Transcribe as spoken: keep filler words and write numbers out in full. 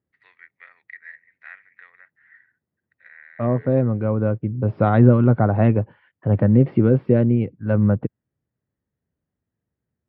توبيك بقى وكده يعني أنت عارف الجو ده. آه آه فاهم الجو ده أكيد، بس عايز أقول لك على حاجة، أنا كان نفسي بس يعني لمّا ت